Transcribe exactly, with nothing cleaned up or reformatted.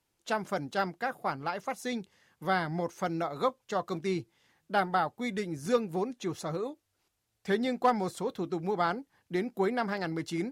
một trăm phần trăm các khoản lãi phát sinh và một phần nợ gốc cho công ty, đảm bảo quy định dương vốn chủ sở hữu. Thế nhưng qua một số thủ tục mua bán, đến cuối năm hai không một chín,